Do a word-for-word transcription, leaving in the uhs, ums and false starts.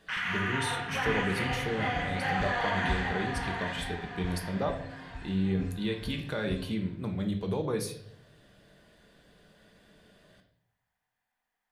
Дивлюсь, що робить інші стендап-коміки українські, в тому числі підпільний стендап. І є кілька, які ну, мені подобаються.